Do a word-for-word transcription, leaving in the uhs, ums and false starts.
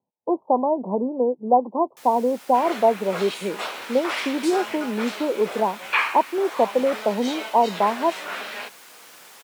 उस समय घड़ी में लगभग साढ़े चार बज रहे थे। मैं सीढ़ियों से नीचे उतरा, अपनी चप्पलें पहनी और बाहर